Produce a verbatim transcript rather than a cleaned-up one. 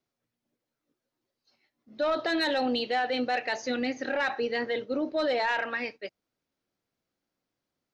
Dotan a la unidad de embarcaciones rápidas del Grupo de Armas Especiales.